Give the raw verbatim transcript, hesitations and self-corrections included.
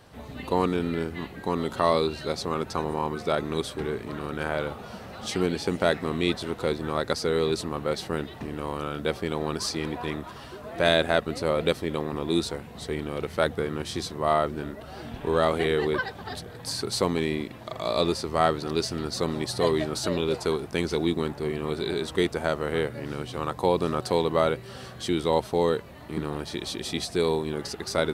Going into going to college, that's around the time my mom was diagnosed with it, you know, and it had a tremendous impact on me just because, you know, like I said earlier, this is my best friend, you know, and I definitely don't want to see anything bad happen to her. I definitely don't want to lose her. So, you know, the fact that, you know, she survived and we're out here with so many other survivors and listening to so many stories, you know, similar to the things that we went through, you know, it's, it's great to have her here, you know. So when I called her and I told her about it, she was all for it, you know, and she, she, she's still, you know, excited